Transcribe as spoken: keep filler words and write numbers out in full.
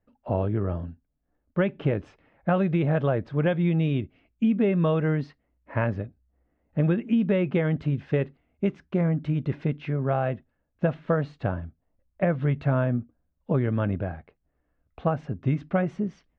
all your own. Brake kits, L E D headlights, whatever you need, eBay Motors has it. And with eBay Guaranteed Fit, it's guaranteed to fit your ride the first time, every time, or your money back. Plus, at these prices,